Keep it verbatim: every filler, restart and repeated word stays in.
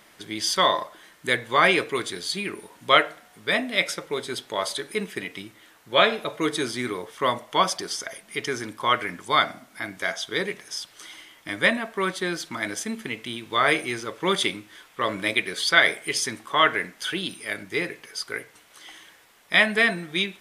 we saw that y approaches zero, but when x approaches positive infinity, y approaches zero from positive side. It is in quadrant one, and that's where it is. And when approaches minus infinity, y is approaching from negative side. It's in quadrant three, and there it is, correct? And then we